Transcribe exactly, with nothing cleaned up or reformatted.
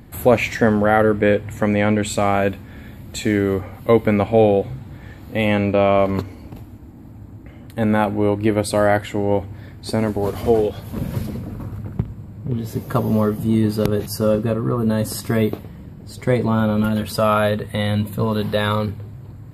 flush trim router bit from the underside to open the hole, and um, and that will give us our actual centerboard hole. Just a couple more views of it. So I've got a really nice straight straight line on either side and filleted down